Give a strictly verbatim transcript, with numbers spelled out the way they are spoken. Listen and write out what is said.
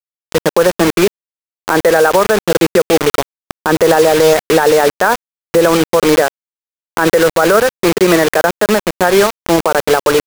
que se puede sentir ante la labor del servicio público, ante la, le la lealtad de la uniformidad, ante los valores que imprimen el carácter necesario como para que la policía